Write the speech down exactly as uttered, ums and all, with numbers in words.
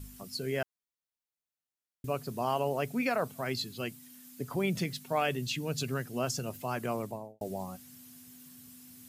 So yeah, bucks a bottle. Like we got our prices. Like the queen takes pride and she wants to drink less than a five dollar bottle of wine.